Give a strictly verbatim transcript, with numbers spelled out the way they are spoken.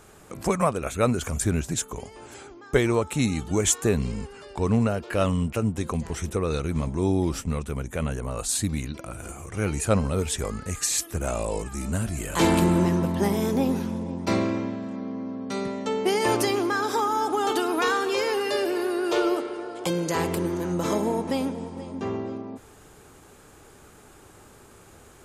Fue una de las grandes canciones disco, pero aquí West End, con una cantante y compositora de rhythm and blues norteamericana llamada Sybil, uh, realizaron una versión extraordinaria. I can remember planning, building my whole world around you, and I can remember hoping